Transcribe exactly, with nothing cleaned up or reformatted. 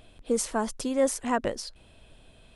his fastidious habits.